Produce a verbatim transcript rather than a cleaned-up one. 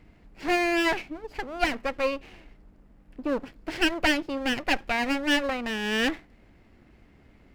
ฮ่าฉันอยากจะไปอยู่ท่ามกลางหิมะกับแกมากๆเลยนะ